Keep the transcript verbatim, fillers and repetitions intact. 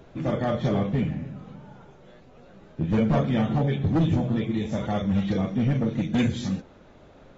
सरकार चलाते हैं तो जनता की आंखों में धूल झोंकने के लिए सरकार नहीं चलाते हैं, बल्कि दृढ़ संकल्प